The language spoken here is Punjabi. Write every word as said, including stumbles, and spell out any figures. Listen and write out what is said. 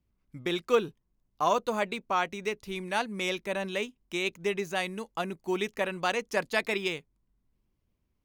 ਬਿਲਕੁਲ! ਆਓ ਤੁਹਾਡੀ ਪਾਰਟੀ ਦੇ ਥੀਮ ਨਾਲ ਮੇਲ ਕਰਨ ਲਈ ਕੇਕ ਦੇ ਡਿਜ਼ਾਈਨ ਨੂੰ ਅਨੁਕੂਲਿਤ ਕਰਨ ਬਾਰੇ ਚਰਚਾ ਕਰੀਏ।